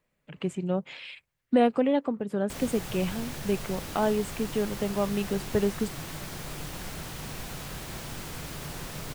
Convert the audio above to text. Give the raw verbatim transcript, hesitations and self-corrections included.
porque si no, me da cólera con personas que se quejan de que, ay, es que yo no tengo amigos, pero es que